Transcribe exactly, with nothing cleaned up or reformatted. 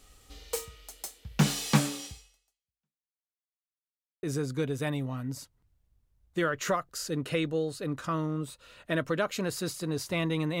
is as good as anyone's. There are trucks and cables and cones, and a production assistant is standing in the